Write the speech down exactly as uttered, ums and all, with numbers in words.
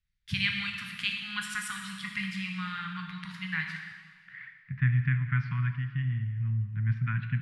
queria muito, fiquei com uma sensação de que eu perdi uma, uma boa oportunidade. E teve, teve um pessoal daqui que, no, da minha cidade que